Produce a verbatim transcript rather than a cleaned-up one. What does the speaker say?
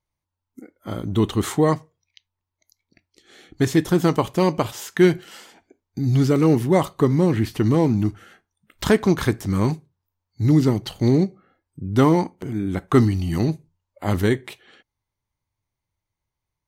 euh, d'autres fois. Mais c'est très important parce que nous allons voir comment, justement, nous, très concrètement, nous entrons dans la communion avec